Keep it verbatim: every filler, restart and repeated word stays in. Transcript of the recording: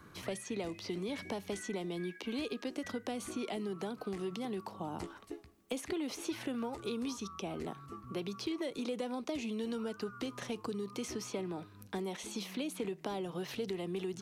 Facile à obtenir, pas facile à manipuler et peut-être pas si anodin qu'on veut bien le croire. Est-ce que le sifflement est musical ? D'habitude, il est davantage une onomatopée très connotée socialement. Un air sifflé, c'est le pâle reflet de la mélodie